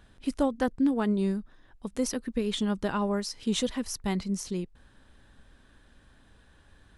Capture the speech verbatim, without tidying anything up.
He thought that no one knew of this occupation of the hours he should have spent in sleep.